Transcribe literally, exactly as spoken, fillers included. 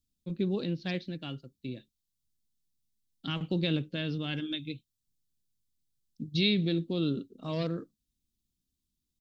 क्योंकि वो इंसाइट्स निकाल सकती है। आपको क्या लगता है इस बारे में कि? जी बिल्कुल। और